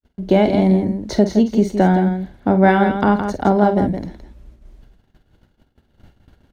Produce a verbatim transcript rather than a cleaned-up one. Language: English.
get in Tajikistan around October eleventh.